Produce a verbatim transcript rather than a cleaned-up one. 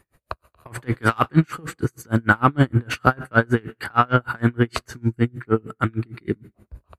Auf der Grabinschrift ist sein Name in der Schreibweise Karl Heinrich zum Winkel angegeben.